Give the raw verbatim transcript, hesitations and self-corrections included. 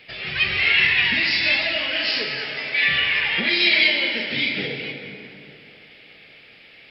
Mister Hello, listen. We here with the people.